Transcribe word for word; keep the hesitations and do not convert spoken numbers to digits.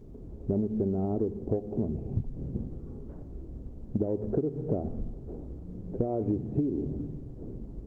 da mu se narod pokloni, da od krsta traži silu,